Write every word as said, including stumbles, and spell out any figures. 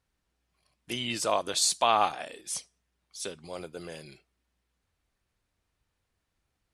"These are the spies," said one of the men.